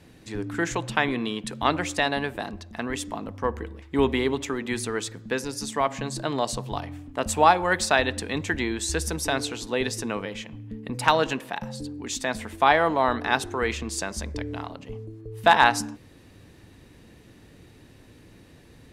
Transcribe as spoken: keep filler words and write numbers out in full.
you the crucial time you need to understand an event and respond appropriately. You will be able to reduce the risk of business disruptions and loss of life. That's why we're excited to introduce System Sensor's latest innovation, Intelligent FAST, which stands for Fire Alarm Aspiration Sensing Technology. FAST